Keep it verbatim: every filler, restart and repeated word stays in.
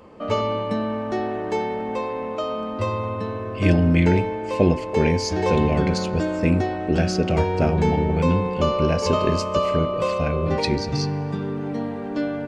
Hail Mary, full of grace, the Lord is with thee. Blessed art thou among women, and blessed is the fruit of thy womb, Jesus.